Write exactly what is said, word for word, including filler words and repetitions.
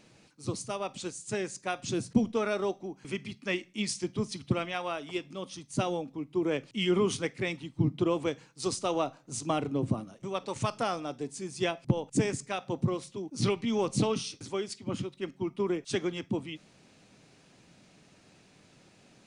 została przez C S K przez półtora roku wybitnej instytucji, która miała jednoczyć całą kulturę i różne kręgi kulturowe, została zmarnowana. Była to fatalna decyzja, bo C S K po prostu zrobiło coś z Wojewódzkim Ośrodkiem Kultury, czego nie powinno.